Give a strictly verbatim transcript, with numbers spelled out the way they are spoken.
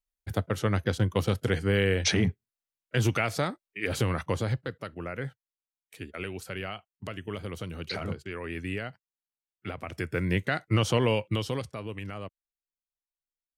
estas personas que hacen cosas tres D sí. en su casa y hacen unas cosas espectaculares que ya le gustaría películas de los años ochenta. Claro. Es decir, hoy día la parte técnica no solo, no solo está dominada